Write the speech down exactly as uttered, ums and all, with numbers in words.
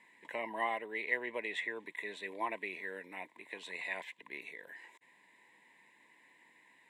camaraderie. Everybody's here because they want to be here and not because they have to be here.